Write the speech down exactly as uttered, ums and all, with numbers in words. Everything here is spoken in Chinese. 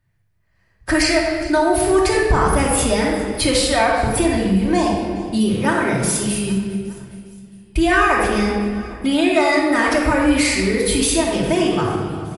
可是农夫珍宝在前，却视而不见的愚昧也让人唏嘘。第二天，邻人拿这块玉石去献给魏王，